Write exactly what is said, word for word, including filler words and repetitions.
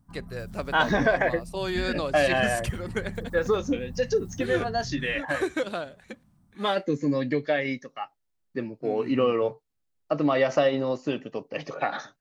けて食べたりとかそういうのはしますけどね。はいはいはい、いやそうですよね。じゃあちょっとつけ麺はなしで、はいはい、まああとその魚介とかでもこういろいろ、あとまあ野菜のスープ取ったりとか